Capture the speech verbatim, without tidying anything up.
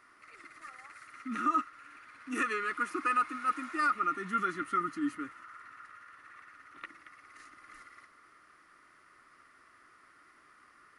No, nie wiem, jakoś tutaj na tym, na tym piachu, na tej dziurze się przewróciliśmy.